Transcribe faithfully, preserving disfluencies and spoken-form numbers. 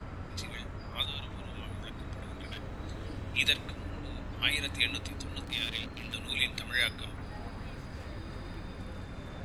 விளக்கப்படுகின்றன. இதற்கு முன்பு ஆயிரத்தி எண்ணூற்றி தொண்ணூற்றி ஆறில் இந்த நூலின் தமிழாக்கம்